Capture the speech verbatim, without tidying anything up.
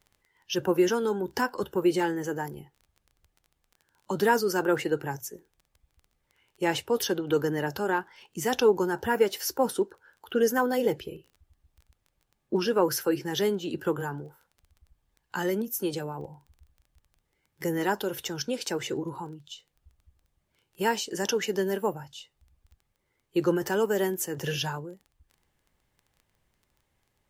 że powierzono mu tak odpowiedzialne zadanie. Od razu zabrał się do pracy. Jaś podszedł do generatora i zaczął go naprawiać w sposób, który znał najlepiej. Używał swoich narzędzi i programów, ale nic nie działało. Generator wciąż nie chciał się uruchomić. Jaś zaczął się denerwować. Jego metalowe ręce drżały.